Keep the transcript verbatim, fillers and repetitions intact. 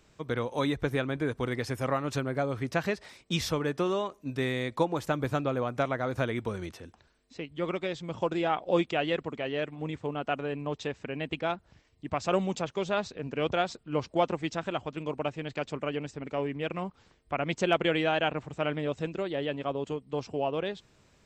Pero hoy especialmente después de que se cerró anoche el mercado de fichajes y sobre todo de cómo está empezando a levantar la cabeza el equipo de Michel. Sí, yo creo que es mejor día hoy que ayer, porque ayer Múnich fue una tarde-noche frenética y pasaron muchas cosas, entre otras los cuatro fichajes, las cuatro incorporaciones que ha hecho el Rayo en este mercado de invierno. Para Michel la prioridad era reforzar el medio centro y ahí han llegado ocho, dos jugadores.